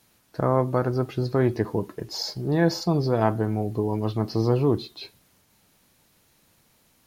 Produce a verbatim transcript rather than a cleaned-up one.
"To bardzo przyzwoity chłopiec, nie sądzę, aby mu było można co zarzucić."